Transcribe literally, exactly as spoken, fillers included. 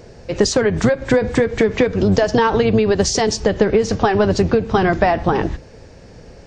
This sort of drip, drip, drip, drip, drip does not leave me with a sense that there is a plan, whether it's a good plan or a bad plan.